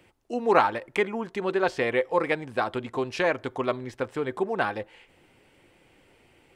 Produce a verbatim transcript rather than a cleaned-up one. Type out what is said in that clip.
Un murale che è l'ultimo della serie organizzato di concerto con l'amministrazione comunale